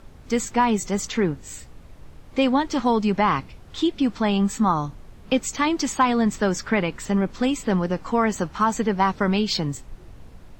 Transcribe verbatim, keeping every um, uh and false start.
disguised as truths. They want to hold you back, keep you playing small. It's time to silence those critics and replace them with a chorus of positive affirmations.